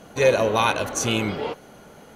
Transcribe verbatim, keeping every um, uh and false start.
did a lot of team